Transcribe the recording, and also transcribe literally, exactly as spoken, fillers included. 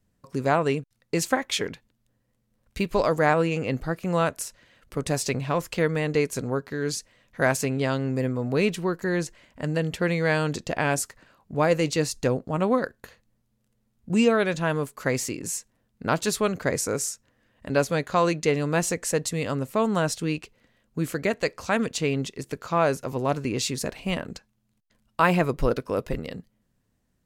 Valley is fractured. People are rallying in parking lots, protesting healthcare mandates and workers, harassing young minimum wage workers, and then turning around to ask why they just don't want to work. We are in a time of crises, not just one crisis. And as my colleague Daniel Messick said to me on the phone last week, we forget that climate change is the cause of a lot of the issues at hand. I have a political opinion.